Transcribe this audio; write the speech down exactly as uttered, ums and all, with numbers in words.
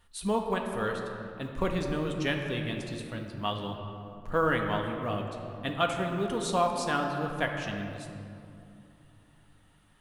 Smoke went first, and put his nose gently against his friend's muzzle, purring while he rubbed, and uttering little soft sounds of affection in his